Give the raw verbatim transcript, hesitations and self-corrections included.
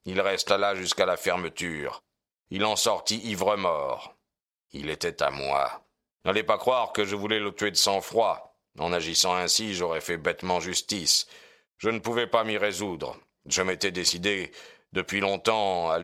Il resta là jusqu'à la fermeture. Il en sortit ivre-mort. Il était à moi. N'allez pas croire que je voulais le tuer de sang-froid. En agissant ainsi, j'aurais fait bêtement justice. Je ne pouvais pas m'y résoudre. Je m'étais décidé depuis longtemps à